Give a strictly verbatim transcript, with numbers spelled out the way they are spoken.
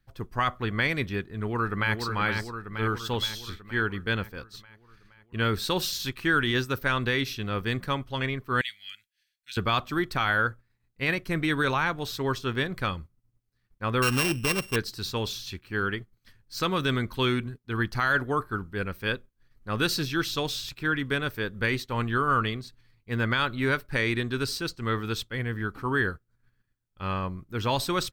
to properly manage it in order to maximize their Social Security benefits. You know, Social Security is the foundation of income planning for anyone who's about to retire, and it can be a reliable source of income. Now, there are many benefits to Social Security. Some of them include the retired worker benefit. Now, this is your Social Security benefit based on your earnings and the amount you have paid into the system over the span of your career. Um, there's also a